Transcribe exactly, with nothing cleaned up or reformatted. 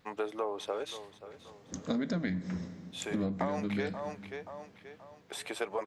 un deslobo, ¿sabes? A mí también. Sí, aunque, aunque, aunque, es que es el buen